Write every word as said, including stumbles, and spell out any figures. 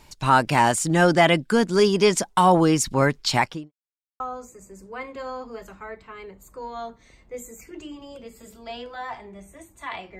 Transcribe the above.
podcasts know that a good lead is always worth checking. This is Wendell, who has a hard time at school. This is Houdini, this is Layla, and this is Tiger.